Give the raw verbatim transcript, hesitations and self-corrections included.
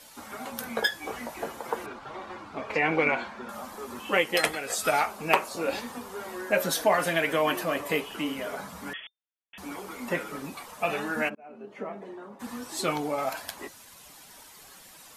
Okay, I'm gonna, right there I'm gonna stop, and that's uh, that's as far as I'm gonna go until I take the, uh, take the other rear end out of the truck. So, uh,